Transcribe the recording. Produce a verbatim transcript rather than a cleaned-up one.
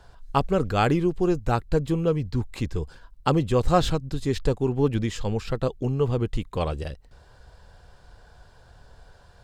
আপনার গাড়ির ওপরের দাগটার জন্য আমি দুঃখিত। আমি যথাসাধ্য চেষ্টা করব যদি সমস্যাটা অন্যভাবে ঠিক করা যায়।